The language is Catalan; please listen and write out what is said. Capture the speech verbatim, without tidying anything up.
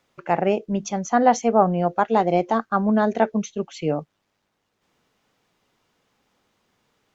carrer mitjançant la seva unió per la dreta amb una altra construcció.